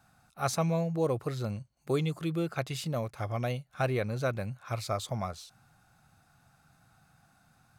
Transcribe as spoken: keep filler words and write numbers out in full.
आसामाव बरफोरजों बयनिख्रुइबो खाथिसिनाव थाफानाय हारियानो जादों हारसा समाज।